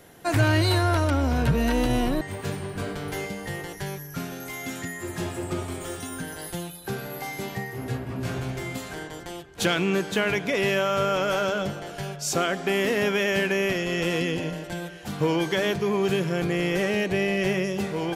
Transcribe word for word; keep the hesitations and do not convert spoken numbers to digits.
चन्न चढ़ गया साडे वेड़े, हो गए दूर हनेरे।